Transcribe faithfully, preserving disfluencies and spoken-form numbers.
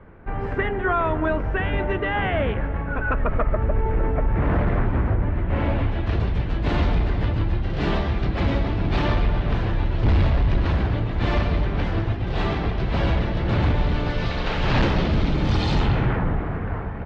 Syndrome will save the day!